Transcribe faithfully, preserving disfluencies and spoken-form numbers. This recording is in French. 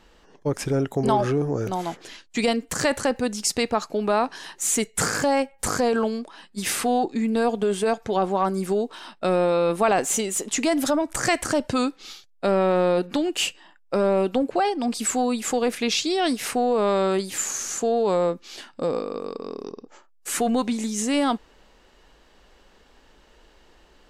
Je crois que c'est là le combo non, de jeu. Ouais. Non, non. Tu gagnes très très peu d'X P par combat. C'est très très long. Il faut une heure, deux heures pour avoir un niveau. Euh, voilà, c'est, c'est, tu gagnes vraiment très très peu. Euh, donc, euh, donc ouais, donc il faut il faut réfléchir. Il faut euh, il faut euh, euh, faut mobiliser un